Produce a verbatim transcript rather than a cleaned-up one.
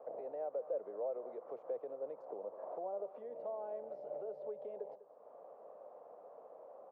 Here now, but that'll be right. It'll get pushed back into the next corner. For one of the few times this weekend.